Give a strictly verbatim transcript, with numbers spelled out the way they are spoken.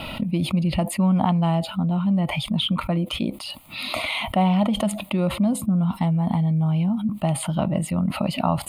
wie ich Meditationen anleite und auch in der technischen Qualität. Daher hatte ich das Bedürfnis, nur noch einmal eine neue und bessere Version für euch aufzunehmen.